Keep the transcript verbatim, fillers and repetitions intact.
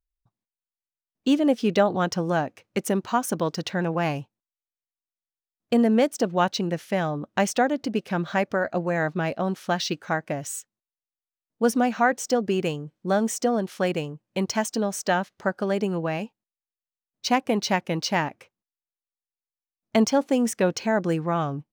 Even if you don't want to look, it's impossible to turn away. In the midst of watching the film, I started to become hyper-aware of my own fleshy carcass. Was my heart still beating, lungs still inflating, intestinal stuff percolating away? Check and check and check. Until things go terribly wrong,